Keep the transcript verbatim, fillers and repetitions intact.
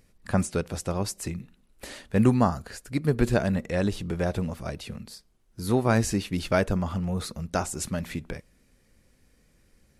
kannst du etwas daraus ziehen. Wenn du magst, gib mir bitte eine ehrliche Bewertung auf iTunes. So weiß ich, wie ich weitermachen muss und das ist mein Feedback.